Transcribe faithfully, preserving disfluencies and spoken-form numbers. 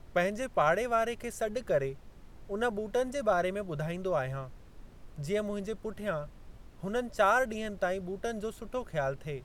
पंहिंजे पाड़े वारे खे सॾु करे उन ॿूटनि जे बारे में ॿुधाईंदो आहियां जीअं मुंहिंजे पुठियां हुननि चार ॾींहनि ताईं ॿूटनि जो सुठो ख़्यालु थिए।